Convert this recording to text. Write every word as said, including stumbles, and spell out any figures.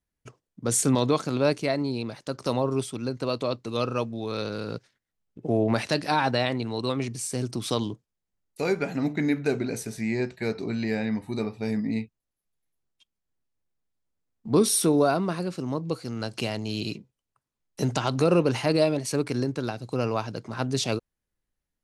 بس الموضوع خلي بالك يعني محتاج تمرس، واللي انت بقى تقعد تجرب و... ومحتاج قعدة، يعني الموضوع مش بالسهل توصل له. طيب احنا ممكن نبدأ بالأساسيات كده، تقول لي يعني المفروض أبقى فاهم إيه؟ بص، هو اهم حاجة في المطبخ انك يعني انت هتجرب الحاجة، اعمل حسابك اللي انت اللي هتاكلها لوحدك، محدش